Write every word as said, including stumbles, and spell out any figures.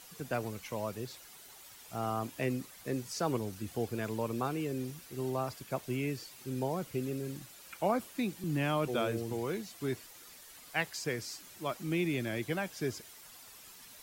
that they want to try this. Um, and, and someone will be forking out a lot of money, and it'll last a couple of years, in my opinion. And I think nowadays, boys, with access, like media now, you can access